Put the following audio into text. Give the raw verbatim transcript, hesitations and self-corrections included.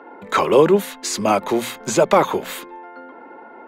kolorów, smaków, zapachów.